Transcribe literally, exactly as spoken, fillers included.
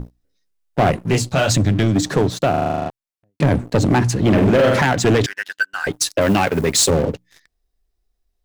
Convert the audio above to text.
right, this person can do this cool stuff. You know, doesn't matter. You know, they're a character, literally, they're just a knight. They're a knight with a big sword.